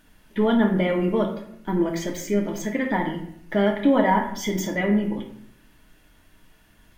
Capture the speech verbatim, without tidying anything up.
Actuen amb veu i vot, amb l'excepció del secretari, que actuarà sense veu ni vot.